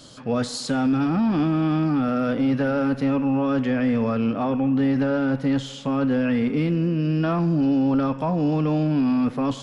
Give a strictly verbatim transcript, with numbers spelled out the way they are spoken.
والسماء ذات الرجع والأرض ذات الصدع إنه لقول فصل